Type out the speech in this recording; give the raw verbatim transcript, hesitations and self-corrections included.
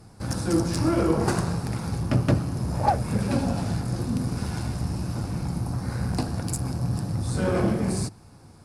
So true. So you can see